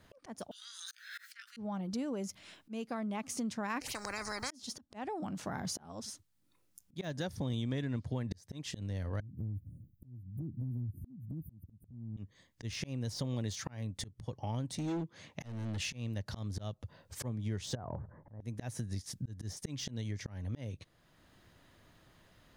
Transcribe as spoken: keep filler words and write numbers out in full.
think that's all that we want to do is make our next interaction, whatever it is, just a better one for ourselves. Yeah, definitely. You made an important distinction there, right? The shame that someone is trying to put onto you and then the shame that comes up from yourself. And I think that's the, the distinction that you're trying to make.